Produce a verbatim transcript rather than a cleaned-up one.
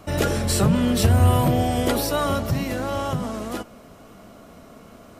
समझाऊं साथिया।